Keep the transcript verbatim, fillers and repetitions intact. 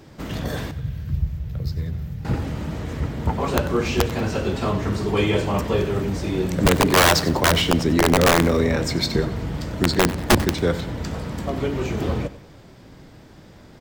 That was good. How much that first shift kind of set the tone in terms of the way you guys want to play the urgency? And, and I think you're asking questions that you know you know the answers to. It was good. Good shift. How good was your workout?